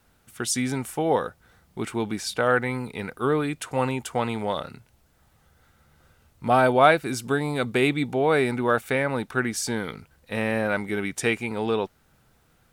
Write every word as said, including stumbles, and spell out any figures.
for Season four, which will be starting in early twenty twenty-one. My wife is bringing a baby boy into our family pretty soon, and I'm going to be taking a little